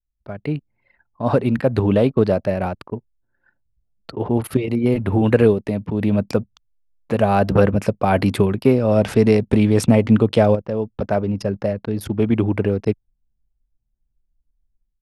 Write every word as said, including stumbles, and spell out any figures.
Party. और इनका धुलाई हो जाता है रात को। तो फिर ये ढूंढ रहे होते हैं पूरी मतलब रात भर, मतलब पार्टी छोड़ के, और फिर प्रीवियस नाइट इनको क्या होता है वो पता भी नहीं चलता है, तो ये सुबह भी ढूंढ रहे होते हैं।